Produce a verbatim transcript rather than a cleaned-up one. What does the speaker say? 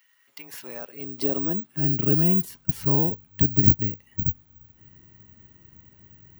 Writings were in German and remains so to this day.